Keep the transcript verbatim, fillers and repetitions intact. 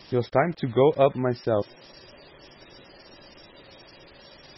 It was time to go up myself.